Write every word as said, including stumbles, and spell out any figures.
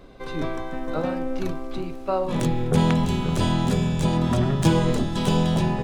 Two, one, two, three, four.